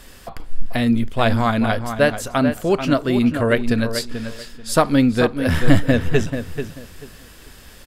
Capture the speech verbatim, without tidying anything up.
and you play higher notes. High that's, notes. Unfortunately that's unfortunately incorrect, incorrect and it's, and it's something that...